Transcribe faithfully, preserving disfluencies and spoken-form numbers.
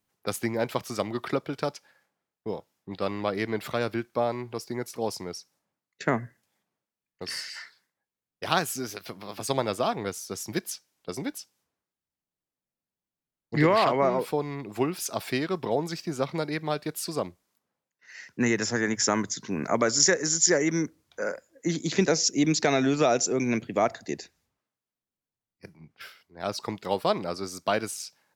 das Ding einfach zusammengeklöppelt hat. Ja, und dann mal eben in freier Wildbahn das Ding jetzt draußen ist. Tja. Das, ja, es ist, was soll man da sagen? Das, das ist ein Witz. Das ist ein Witz. Und ja, im Schatten aber von Wulffs Affäre brauen sich die Sachen dann eben halt jetzt zusammen. Nee, das hat ja nichts damit zu tun. Aber es ist ja, es ist ja eben, äh, ich, ich finde das eben skandalöser als irgendein Privatkredit. Ja, es kommt drauf an. Also es ist beides,